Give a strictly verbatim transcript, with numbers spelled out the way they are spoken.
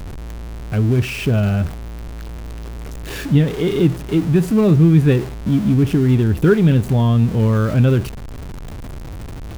I wish, uh, you know, it, it, it, this is one of those movies that you, you wish it were either thirty minutes long or another two